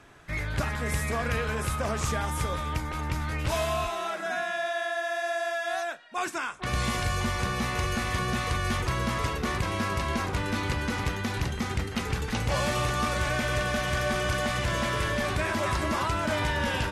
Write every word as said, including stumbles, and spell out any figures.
Tak mi stvorili z toho času hore možná.